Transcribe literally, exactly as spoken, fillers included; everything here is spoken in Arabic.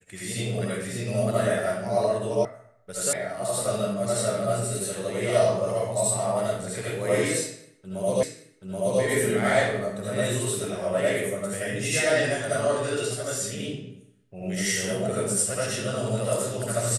مركزين ومركزين ان هم يتعلموا على ارض الواقع. بس يعني اصلا لما مثلا انزل صيدليه او اروح مصنع وانا بذاكر كويس، الموضوع الموضوع بيفرق معايا، ببقى متميز وسط اللي حواليا. فما تفهمنيش يعني ان احنا نقعد ندرس خمس سنين ومش ممكن ما تستفادش منهم وانت واخدهم خمس